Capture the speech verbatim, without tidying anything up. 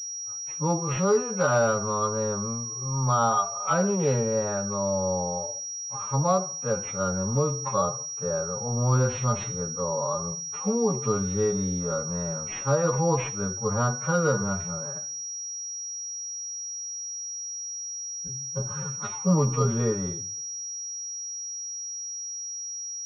僕、それらのね、まあ、アニメでね、あの、ハマったやつがね、もう一個あって、あの、思い出しましたけど、あの、トムとジェリーはね、再放送でごひゃっかいぐらい見ましたね。トムとジェリー。